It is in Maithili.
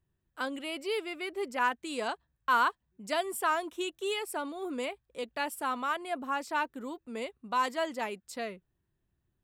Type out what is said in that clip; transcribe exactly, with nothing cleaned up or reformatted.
अंग्रेजी विविध जातीय आ जनसांख्यिकीय समूहमे एकटा सामान्य भाषाक रूपमे बाजल जाइत छै।